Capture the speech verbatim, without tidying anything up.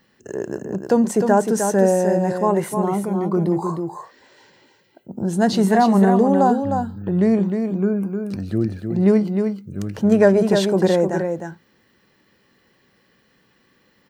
U tom citatu se ne hvali snaga, nego duh. Znači, iz Ramona Lula, Ljulj, knjiga Viteškog reda.